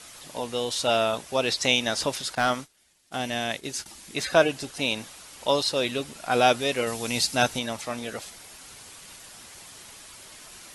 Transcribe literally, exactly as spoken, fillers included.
all those uh, water stain and soft scum, and uh, it's it's harder to clean. Also, it looks a lot better when it's nothing in front of your